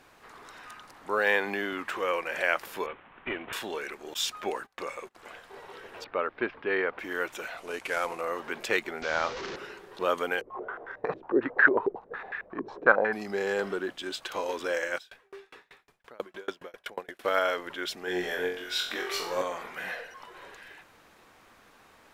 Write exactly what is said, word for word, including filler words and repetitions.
Brand new twelve and a half foot inflatable sport boat. It's about our fifth day up here at the Lake Almanor. We've been taking it out, loving it. It's pretty cool. It's tiny, man, but it just hauls ass. Probably does about twenty-five with just me, and it just skips along, man.